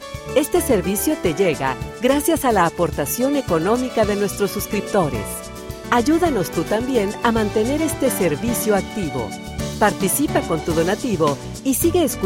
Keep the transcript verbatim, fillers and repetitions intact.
Este servicio te llega gracias a la aportación económica de nuestros suscriptores. Ayúdanos tú también a mantener este servicio activo. Participa con tu donativo y sigue escuchando